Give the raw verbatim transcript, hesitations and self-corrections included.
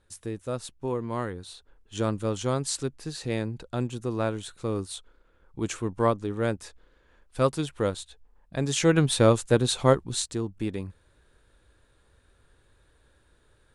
As they thus bore Marius, Jean Valjean slipped his hand under the latter's clothes, which were broadly rent, felt his breast, and assured himself that his heart was still beating.